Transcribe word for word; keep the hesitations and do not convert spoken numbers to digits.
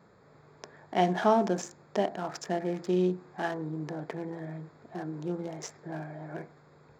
And how the state of strategy and the general um, U S